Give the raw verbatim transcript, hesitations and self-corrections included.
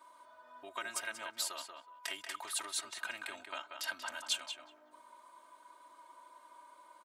오가는 사람이 없어 데이트 코스로 선택하는 경우가 참 많았죠.